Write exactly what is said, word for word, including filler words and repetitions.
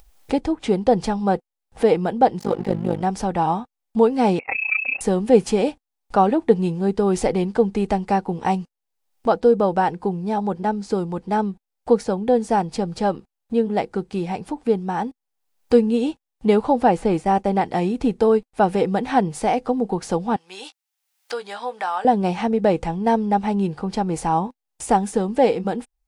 Kết thúc chuyến tuần trăng mật, Vệ Mẫn bận rộn gần nửa năm sau đó. Mỗi ngày sớm về trễ, có lúc được nghỉ ngơi tôi sẽ đến công ty tăng ca cùng anh. Bọn tôi bầu bạn cùng nhau một năm rồi một năm, cuộc sống đơn giản chậm chậm nhưng lại cực kỳ hạnh phúc viên mãn. Tôi nghĩ nếu không phải xảy ra tai nạn ấy thì tôi và Vệ Mẫn hẳn sẽ có một cuộc sống hoàn mỹ. Tôi nhớ hôm đó là ngày hai mươi bảy tháng năm năm hai nghìn không trăm mười sáu. Sáng sớm Vệ Mẫn